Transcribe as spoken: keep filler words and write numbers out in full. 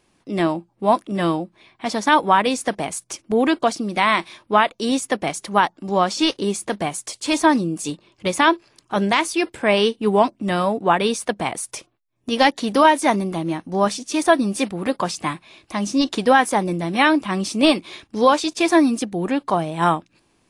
know, won't know 하셔서 what is the best, 모를 것입니다. What is the best, what, 무엇이 is the best, 최선인지. 그래서 unless you pray, you won't know what is the best. 네가 기도하지 않는다면 무엇이 최선인지 모를 것이다. 당신이 기도하지 않는다면 당신은 무엇이 최선인지 모를 거예요.